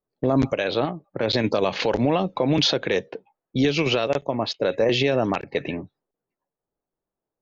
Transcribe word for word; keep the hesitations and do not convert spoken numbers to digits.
L'empresa presenta la fórmula com un secret i és usada com a estratègia de màrqueting.